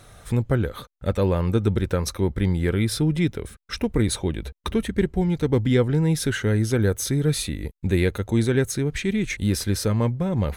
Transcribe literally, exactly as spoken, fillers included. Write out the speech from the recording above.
На полях, от Оланда до британского премьера и саудитов. Что происходит? Кто теперь помнит об объявленной США изоляции России? Да и о какой изоляции вообще речь, если сам Обама